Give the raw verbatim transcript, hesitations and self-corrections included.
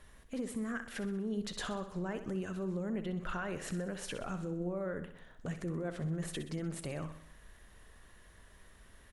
It is not for me to talk lightly of a learned and pious minister of the word like the Reverend Mister Dimsdale.